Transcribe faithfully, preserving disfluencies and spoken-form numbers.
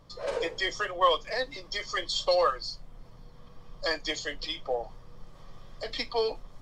in different worlds and in different stores and different people. And people